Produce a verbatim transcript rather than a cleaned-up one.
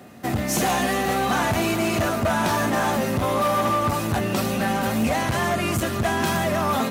Sana naman inilabanan mo anong nangyari sa tayo.